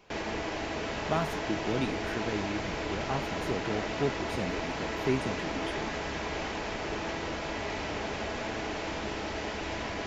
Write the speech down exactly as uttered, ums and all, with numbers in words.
巴斯库伯里是位于美国阿肯色州波普县的一个非建制地区。